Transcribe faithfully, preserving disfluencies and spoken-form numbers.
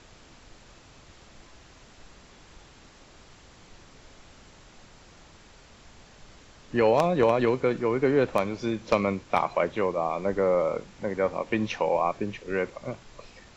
有啊有啊，有一个有一个乐团就是专门打怀旧的啊，那个那个叫啥冰球啊，冰球乐团。